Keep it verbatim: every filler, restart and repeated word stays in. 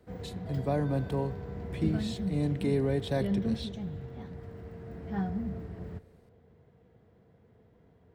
environmental, peace, and gay rights activist.